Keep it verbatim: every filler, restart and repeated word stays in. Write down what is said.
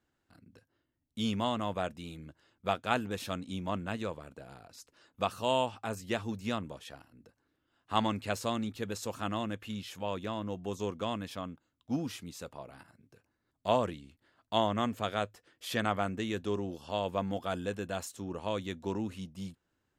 ایمان آوردیم و قلبشان ایمان نیاورده است و خواه از یهودیان باشند، همان کسانی که به سخنان پیشوایان و بزرگانشان گوش می سپارند. آری، آنان فقط شنونده دروغها و مقلد دستورهای گروهی دیگر